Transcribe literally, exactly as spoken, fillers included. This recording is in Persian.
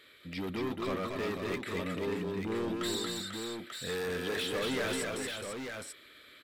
جودو، کاراته، تکواندو، بوکس رشته‌هایی هست